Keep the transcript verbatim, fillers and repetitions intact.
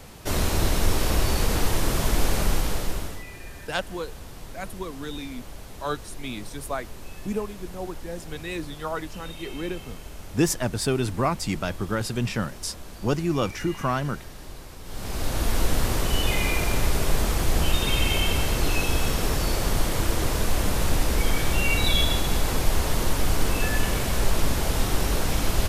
That's what that's what really irks me. It's just like, we don't even know what Desmond is, and you're already trying to get rid of him. This episode is brought to you by Progressive Insurance. Whether you love true crime or...